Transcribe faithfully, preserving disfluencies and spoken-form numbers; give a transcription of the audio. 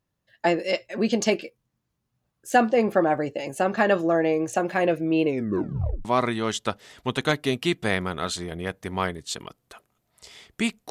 I, it, we can take something from everything, some kind of learning, some kind of meaning. Varjoista, mutta kaikkein kipeimmän asian jätti mainitsematta. Pikku